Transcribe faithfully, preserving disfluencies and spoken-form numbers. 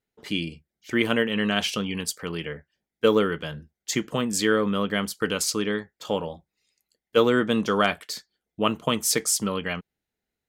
P, three hundred international units per liter. Bilirubin, two point zero milligrams per deciliter total. Bilirubin direct, one point six milligrams.